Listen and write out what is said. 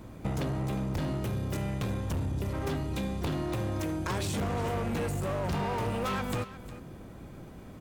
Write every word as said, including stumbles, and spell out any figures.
I sure miss the home life.